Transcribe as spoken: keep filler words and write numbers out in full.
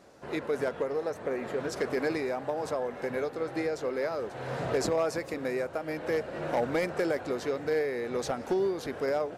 Y pues de acuerdo a las predicciones que tiene el IDEAM vamos a tener otros días soleados. Eso hace que inmediatamente aumente la eclosión de los zancudos y pueda